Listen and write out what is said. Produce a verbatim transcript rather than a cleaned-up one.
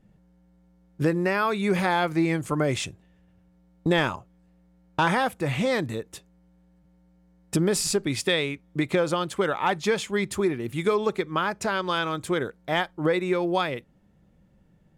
then now you have the information. Now, I have to hand it to Mississippi State because on Twitter, I just retweeted it. If you go look at my timeline on Twitter, at Radio Wyatt,